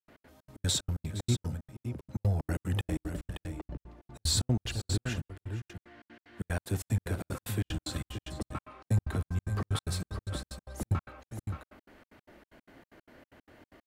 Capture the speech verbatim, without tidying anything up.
There's so many people, people more every day, every day. There's so much pollution. We have to think of efficiency, think of new processes, think, think.